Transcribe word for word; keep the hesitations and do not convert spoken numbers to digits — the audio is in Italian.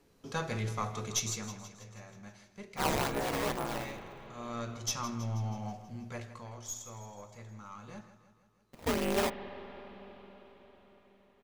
per il fatto che ci siano molte terme, perché uh, diciamo un percorso termale